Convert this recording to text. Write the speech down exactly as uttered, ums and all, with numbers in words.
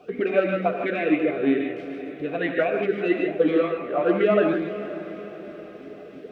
சக்கரா இருக்காது. இதனை காரணத்தை எங்களுடைய அருமையான